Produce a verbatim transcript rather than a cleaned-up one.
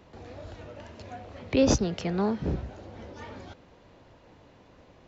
песни кино